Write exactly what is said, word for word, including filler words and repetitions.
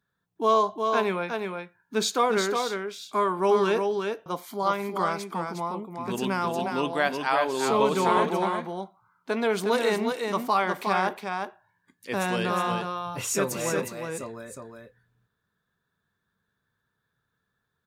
Well, well anyway, anyway, the starters, the starters are Rowlet, Rowlet, the flying, the flying grass, grass Pokemon. Pokemon. It's an owl. Little, little grass owl. So adorable. adorable. Then there's Litten, Litten, the fire, the fire cat. cat. It's and, lit. Uh, it's lit. It's so lit. It's lit. It's lit. It's lit.